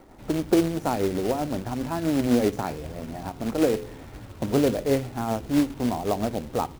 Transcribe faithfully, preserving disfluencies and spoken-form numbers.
ปิ้งๆใส่หรือว่าเหมือนทำท่าเหนื่อยๆใส่อะไรเงี้ยครับมันก็เลยผมก็เลยแบบเออที่คุณหมอลองให้ผมปรับ